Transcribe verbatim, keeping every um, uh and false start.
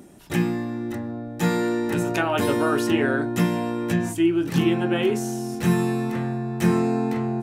This is kind of like the verse here. C with G in the bass.